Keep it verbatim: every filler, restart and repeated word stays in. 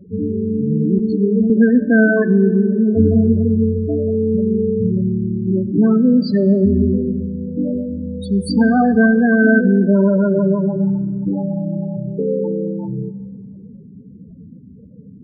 사랑한다